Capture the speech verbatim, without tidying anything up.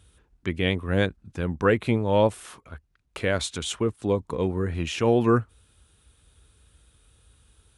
began Grant, then breaking off, I cast a swift look over his shoulder.